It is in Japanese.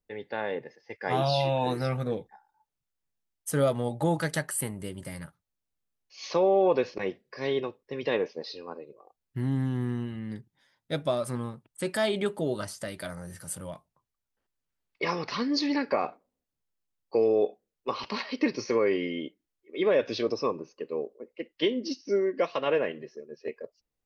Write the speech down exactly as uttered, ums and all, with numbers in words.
てみたいです。世界一周クああ、ルーなるほど。ズみたいな。それはもう豪華客船でみたいな。そうですね。一回乗ってみたいですね、死ぬまでには。うーん。やっぱその、世界旅行がしたいからなんですか、それは。いや、もう単純になんか、こう、まあ、働いてるとすごい、今やってる仕事そうなんですけど、け現実が離れないんですよね、生活。